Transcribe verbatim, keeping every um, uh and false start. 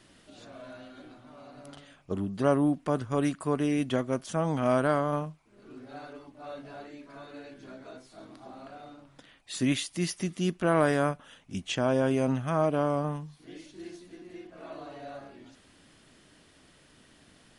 रुद्ररूपधरि करे जगत संहारा सृष्टि स्थिति प्रलय इच्छायनहारा